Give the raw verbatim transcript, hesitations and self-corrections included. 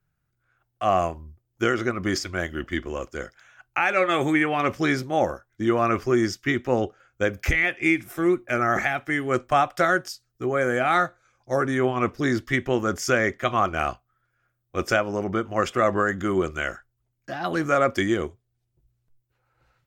Um, there's going to be some angry people out there. I don't know who you want to please more. Do you want to please people that can't eat fruit and are happy with Pop-Tarts the way they are? Or do you want to please people that say, come on now, let's have a little bit more strawberry goo in there? I'll leave that up to you.